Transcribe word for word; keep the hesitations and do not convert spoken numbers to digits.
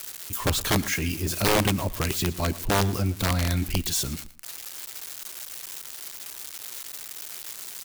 Cross Country is owned and operated by Paul and Diane Peterson.